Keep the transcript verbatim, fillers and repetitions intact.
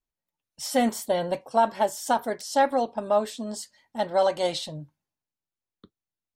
Since then, the club has suffered several promotions and relegation.